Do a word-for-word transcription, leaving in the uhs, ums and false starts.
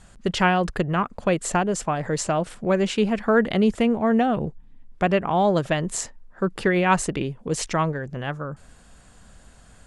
The child could not quite satisfy herself whether she had heard anything or no, but at all events, her curiosity was stronger than ever.